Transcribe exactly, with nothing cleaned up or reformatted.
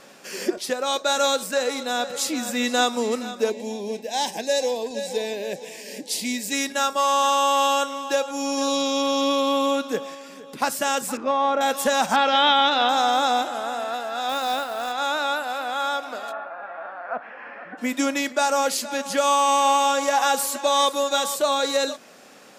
چرا برا زینب چیزی نمونده بود؟ اهل روزه چیزی نمانده بود پس از غارت حرم. میدونی براش به جای اسباب و وسایل